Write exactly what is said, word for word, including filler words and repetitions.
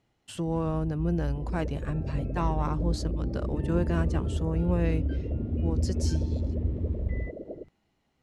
说能不能快点安排到啊或什么的，我就会跟他讲说，因为我自己